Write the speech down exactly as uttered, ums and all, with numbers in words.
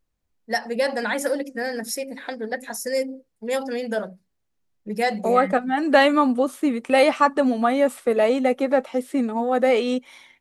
لا بجد انا عايزه اقول لك ان انا نفسيتي الحمد لله اتحسنت مية وتمانين درجه، بجد هو يعني. كمان دايما بصي بتلاقي حد مميز في العيلة كده، تحسي ان هو ده ايه،